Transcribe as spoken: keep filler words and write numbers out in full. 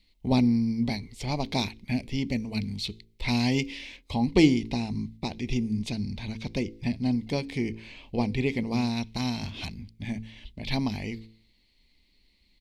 วันแบ่งสภาพอากาศนะฮะที่เป็นวันสุดท้ายของปีตามปฏิทินจันทรคตินะนั่นก็คือวันที่เรียกกันว่าต้าหันนะฮะถ้าหมาย